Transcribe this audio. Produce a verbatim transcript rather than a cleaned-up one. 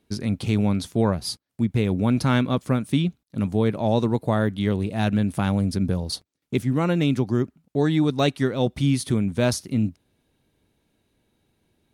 and K ones for us. We pay a one-time upfront fee and avoid all the required yearly admin filings and bills. If you run an angel group or you would like your L Ps to invest in